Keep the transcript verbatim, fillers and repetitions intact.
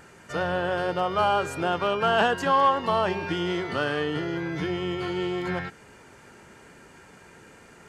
Said, alas, never let your mind be ranging.